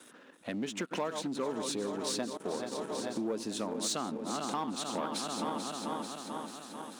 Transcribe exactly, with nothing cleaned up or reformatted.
And Mister Clarkson's overseer was sent for, who was his own son, Thomas Clarkson.